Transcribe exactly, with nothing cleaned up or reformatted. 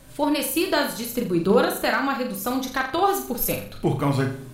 fornecida às distribuidoras terá uma redução de quatorze por cento. Por causa